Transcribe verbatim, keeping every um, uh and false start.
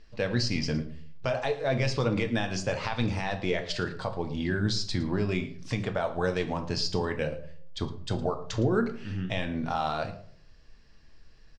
every season. But I, I guess what I'm getting at is that having had the extra couple years to really think about where they want this story to to, to work toward, mm-hmm. and uh,